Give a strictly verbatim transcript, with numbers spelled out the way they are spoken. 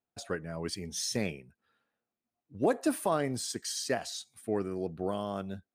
right now is insane. What defines success for the LeBron